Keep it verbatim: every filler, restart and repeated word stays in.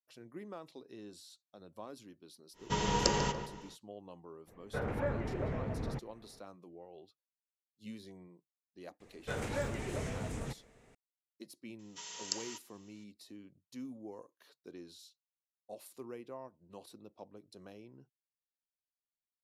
And Greenmantle is an advisory business that has a relatively small number of most of financial clients just to understand the world using the application. And it's been a way for me to do work that is off the radar, not in the public domain,